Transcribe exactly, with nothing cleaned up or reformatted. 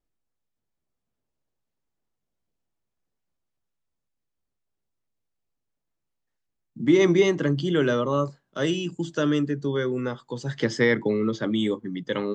Bien, bien, tranquilo, la verdad. Ahí justamente tuve unas cosas que hacer con unos amigos, me invitaron